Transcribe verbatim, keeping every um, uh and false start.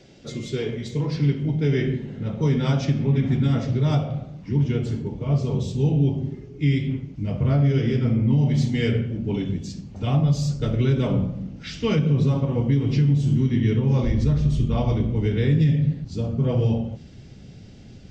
Su se istrošili putevi na koji način voditi naš grad, Đurđevac je pokazao slogu i napravio je jedan novi smjer u politici. Danas, kad gledam što je to zapravo bilo, čemu su ljudi vjerovali i zašto su davali povjerenje, zapravo